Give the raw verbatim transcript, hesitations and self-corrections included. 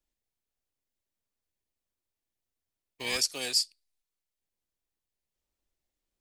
Conheço, conheço.